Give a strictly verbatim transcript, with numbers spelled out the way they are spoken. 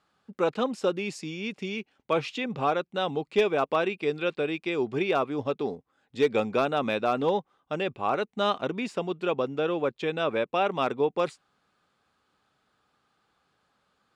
પ્રથમ સદી સીઈથી પશ્ચિમ ભારતના મુખ્ય વ્યાપારી કેન્દ્ર તરીકે ઉભરી આવ્યું હતું, જે ગંગાના મેદાનો અને ભારતના અરબી સમુદ્ર બંદરો વચ્ચેના વેપાર માર્ગો પર